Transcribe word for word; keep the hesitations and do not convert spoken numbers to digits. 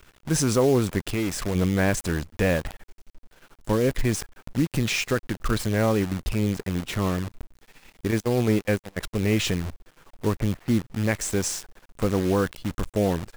This is always the case when the master is dead, for if his reconstructed personality retains any charm, it is only as an explanation or concrete nexus for the work he performed.